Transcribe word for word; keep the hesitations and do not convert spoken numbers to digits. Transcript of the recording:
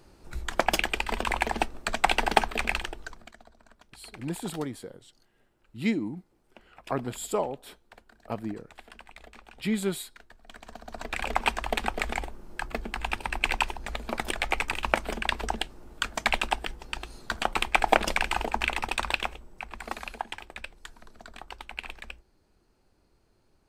And this is what he says. You are the salt of the earth. Jesus